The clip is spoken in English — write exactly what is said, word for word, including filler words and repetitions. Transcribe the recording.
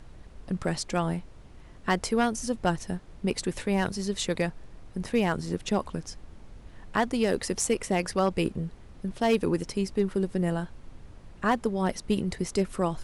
and press dry. Add two ounces of butter mixed with three ounces of sugar and three ounces of chocolate. Add the yolks of six eggs well beaten and flavour with a teaspoonful of vanilla. Add the whites beaten to a stiff froth